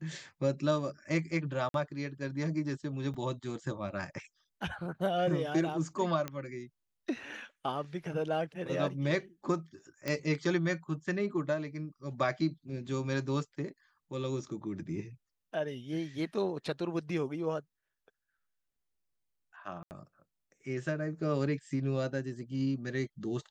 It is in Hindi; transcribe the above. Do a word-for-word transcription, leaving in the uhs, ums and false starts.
मतलब एक एक ड्रामा क्रिएट कर दिया कि जैसे मुझे बहुत जोर से मारा है। अरे यार फिर आप उसको भी मार पड़ गई। आप भी खतरनाक ठहरे यार मतलब मैं ये। खुद एक्चुअली मैं खुद से नहीं कूटा, लेकिन बाकी जो मेरे दोस्त थे वो लोग उसको कूट दिए। अरे ये ये तो चतुर बुद्धि हो गई बहुत। हाँ, ऐसा टाइप का और एक सीन हुआ था, जैसे कि मेरे एक दोस्त